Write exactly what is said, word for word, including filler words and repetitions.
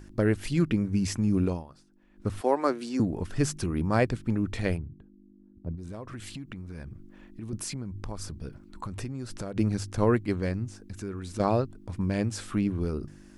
by refuting these new laws, the former view of history might have been retained, but without refuting them, it would seem impossible to continue studying historic events as a result of man's free will.